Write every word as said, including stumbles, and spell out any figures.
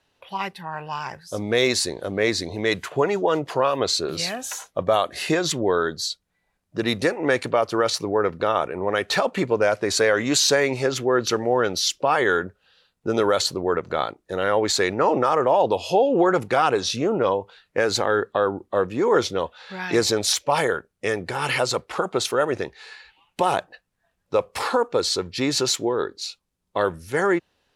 applied to our lives. Amazing, amazing. He made twenty-one promises yes. about his words that he didn't make about the rest of the Word of God. And when I tell people that, they say, are you saying his words are more inspired than the rest of the Word of God? And I always say, no, not at all. The whole Word of God, as you know, as our, our, our viewers know, right. is inspired. And God has a purpose for everything. But the purpose of Jesus' words are very